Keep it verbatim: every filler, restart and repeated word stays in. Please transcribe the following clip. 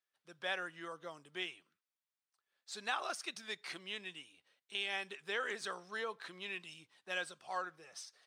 the better you are going to be. So now let's get to the community. And there is a real community that is a part of this.